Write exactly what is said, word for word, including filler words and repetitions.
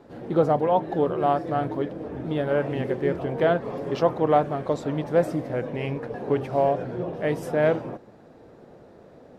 Igazából akkor látnánk, hogy milyen eredményeket értünk el, és akkor látnánk azt, hogy mit veszíthetnénk, hogyha egyszer